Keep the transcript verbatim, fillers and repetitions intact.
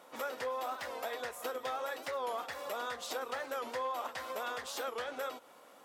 بربوا أي لسر باليتوا بام شرنا بوا بام شرنا